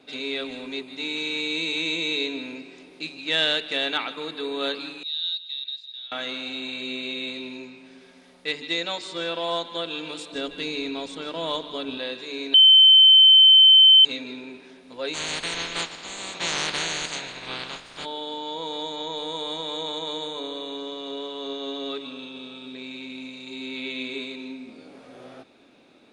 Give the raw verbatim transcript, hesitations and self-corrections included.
يوم الدين إياك نعبد وإياك نستعين اهدنا الصراط المستقيم صراط الذين غير